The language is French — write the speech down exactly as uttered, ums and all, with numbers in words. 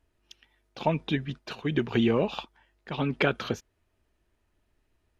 trente-huit rue de Briord, quarante-quatre,